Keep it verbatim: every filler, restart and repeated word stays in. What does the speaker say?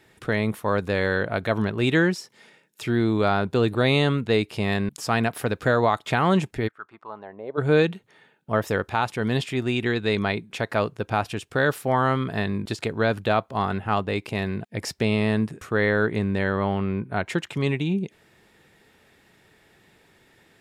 praying for their uh, government leaders. Through uh, Billy Graham, they can sign up for the Prayer Walk Challenge, pray for people in their neighborhood. Or if they're a pastor or ministry leader, they might check out the Pastor's Prayer Forum and just get revved up on how they can expand prayer in their own uh, church community.